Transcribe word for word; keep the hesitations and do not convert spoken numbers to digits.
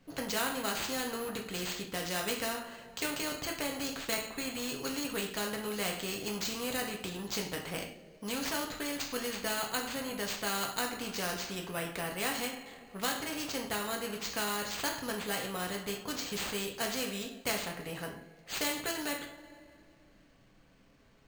ਪੰਜਾਹ ਨਿਵਾਸੀਆਂ ਨੂੰ ਡਿਪਲੇਸ ਕੀਤਾ ਜਾਵੇਗਾ ਕਿਉਂਕਿ ਉੱਥੇ ਪੈਂਦੀ ਇੱਕ ਫੈਕਟਰੀ ਦੀ ਉੱਲੀ ਹੋਈ ਕੰਧ ਨੂੰ ਲੈ ਕੇ ਇੰਜੀਨੀਅਰਾਂ ਦੀ ਟੀਮ ਚਿੰਤਤ ਹੈ। ਨਿਊ ਸਾਊਥ ਵੇਲਸ ਪੁਲਿਸ ਦਾ ਅਗਜ਼ਨੀ ਦਸਤਾ ਅੱਗ ਦੀ ਜਾਂਚ ਦੀ ਅਗਵਾਈ ਕਰ ਰਿਹਾ ਹੈ। ਵੱਧ ਰਹੀ ਚਿੰਤਾਵਾਂ ਦੇ ਵਿਚਕਾਰ ਸੱਤ ਮੰਜ਼ਲਾ ਇਮਾਰਤ ਦੇ ਕੁਝ ਹਿੱਸੇ ਅਜੇ ਵੀ ਢਹਿ ਸਕਦੇ ਹਨ। Central mat